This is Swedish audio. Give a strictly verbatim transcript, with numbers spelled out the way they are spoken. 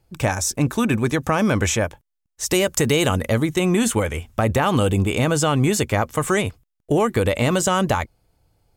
included with your Prime membership. Stay up to date on everything newsworthy by downloading the Amazon Music app for free or go to amazon dot com.